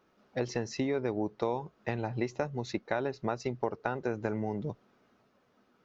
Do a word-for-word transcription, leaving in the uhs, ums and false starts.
El sencillo debutó en las listas musicales más importantes del mundo.